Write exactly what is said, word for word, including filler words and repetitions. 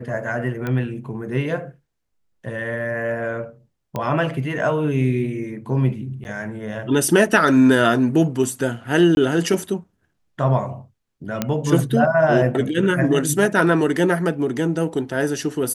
بتاعت عادل إمام الكوميدية. آه وعمل كتير قوي كوميدي يعني. انا سمعت عن عن بوبوس ده، هل هل شفته؟ طبعا، ده بوبوس ده. شفته. انت ومرجان، بتتكلم. سمعت عن مرجان احمد مرجان ده وكنت عايز اشوفه، بس